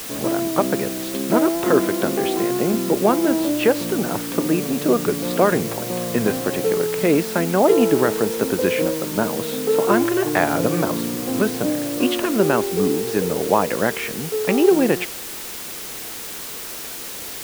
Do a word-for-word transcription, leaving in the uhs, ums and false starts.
what I'm up against. Not a perfect understanding, but one that's just enough to lead me to a good starting point. In this particular case, I know I need to reference the position of the mouse, so I'm going to add a mouse move listener. Each time the mouse moves in the Y direction, I need a way to